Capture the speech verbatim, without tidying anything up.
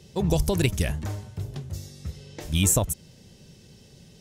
og godt å drikke. Vi satser